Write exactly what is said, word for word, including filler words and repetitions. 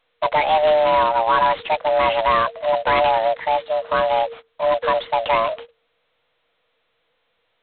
We got everywhere all the water was strictly measured out, and the briny was increased in quantities in the punch they drank.